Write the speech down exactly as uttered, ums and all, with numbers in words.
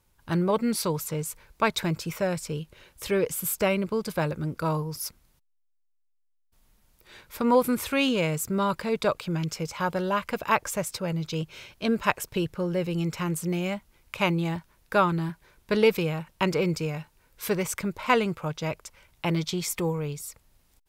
and modern sources by twenty thirty through its Sustainable Development Goals. For more than three years, Mako documented how the lack of access to energy impacts people living in Tanzania, Kenya, Ghana, Bolivia and India for this compelling project, Energy Stories.